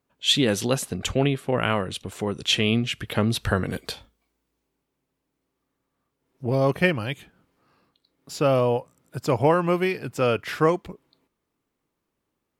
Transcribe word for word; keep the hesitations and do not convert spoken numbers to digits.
She has less than twenty-four hours before the change becomes permanent. Well, okay, Mike. So, it's a horror movie. It's a trope